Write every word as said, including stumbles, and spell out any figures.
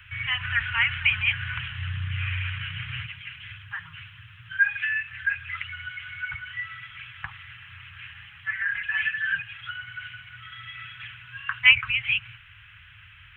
After five minutes, nice music.